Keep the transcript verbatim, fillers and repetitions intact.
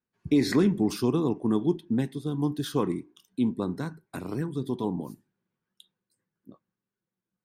És la impulsora del conegut mètode Montessori, implantat arreu de tot el món.